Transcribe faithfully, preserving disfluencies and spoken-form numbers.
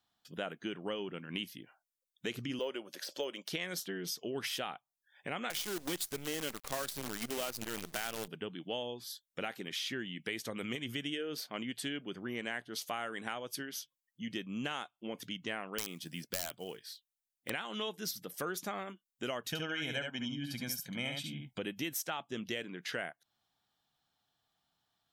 without a good road underneath you. They could be loaded with exploding canisters or shot. And I'm not sure which the men under Carson were utilizing during the Battle of Adobe Walls, but I can assure you, based on the many videos on YouTube with reenactors firing howitzers, you did not want to be downrange of these bad boys. And I don't know if this was the first time that artillery had ever been used against the Comanche, but it did stop them dead in their tracks.